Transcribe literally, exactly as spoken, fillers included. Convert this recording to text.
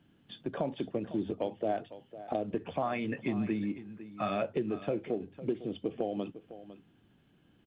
the consequences of that uh, decline in the uh, in the total business performance.